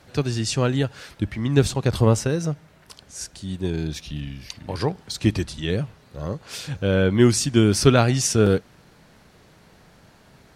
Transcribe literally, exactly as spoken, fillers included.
des éditions à lire depuis mille neuf cent quatre-vingt-seize, ce qui, euh, ce qui, Bonjour. ce qui était hier, hein, euh, mais aussi de Solaris. Euh,